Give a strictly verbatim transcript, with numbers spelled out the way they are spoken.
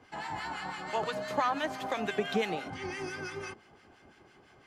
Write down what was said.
What was promised from the beginning